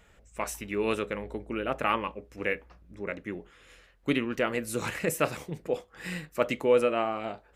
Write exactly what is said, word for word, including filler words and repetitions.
fastidioso che non conclude la trama, oppure dura di più. Quindi l'ultima mezz'ora è stata un po' faticosa da,